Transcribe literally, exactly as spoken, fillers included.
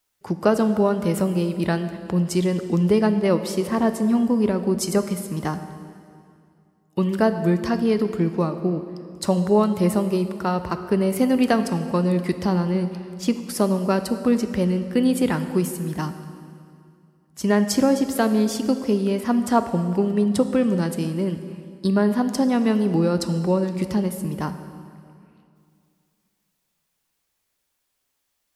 국가정보원 대선 개입이란 본질은 온데간데 없이 사라진 형국이라고 지적했습니다. 온갖 물타기에도 불구하고 정보원 대선 개입과 박근혜 새누리당 정권을 규탄하는 시국선언과 촛불 집회는 끊이질 않고 있습니다. 지난 칠월 십삼일 시국회의의 삼 차 범국민 촛불문화제에는 이만 삼천여 명이 모여 정보원을 규탄했습니다.